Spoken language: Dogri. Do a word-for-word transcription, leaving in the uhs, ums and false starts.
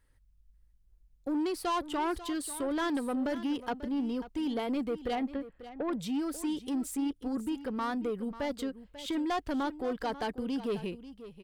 उन्नी सौ चौंठ च सोलां नवंबर गी अपनी नियुक्ति लैने दे परैंत्त, ओह् जी ओ सी इन सी पूरबी कमान दे रूपै च शिमला थमां कोलकाता टुरी गे हे।